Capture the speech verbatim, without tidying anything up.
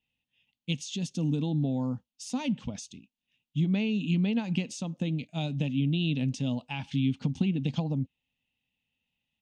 It's just a little more side questy. You may you may not get something uh, that you need until after you've completed. They call them